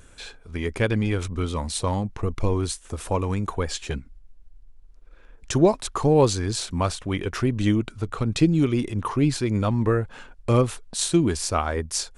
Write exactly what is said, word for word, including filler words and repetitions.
The Academy of Besançon proposed the following question. To what causes must we attribute the continually increasing number of suicides?